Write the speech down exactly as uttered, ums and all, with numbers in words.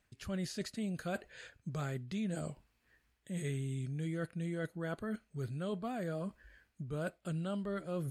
twenty sixteen cut by Dino, a New York, New York rapper with no bio, but a number of